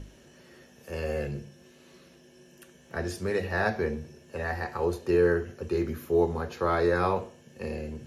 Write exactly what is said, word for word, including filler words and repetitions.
And I just made it happen. And I, I was there a day before my tryout, and